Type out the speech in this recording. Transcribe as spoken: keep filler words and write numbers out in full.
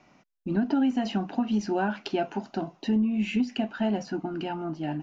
Une autorisation provisoire qui a pourtant tenu jusqu'après la Seconde Guerre mondiale.